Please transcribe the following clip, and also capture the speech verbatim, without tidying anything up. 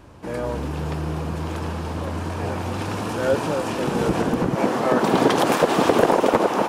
Down. Oh, yeah. That's not